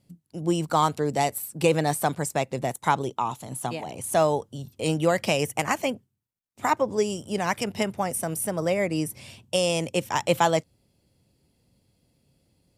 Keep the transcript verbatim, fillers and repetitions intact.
we've gone through that's given us some perspective that's probably off in some yeah. way. So in your case, and I think probably, you know, I can pinpoint some similarities in if I, if I let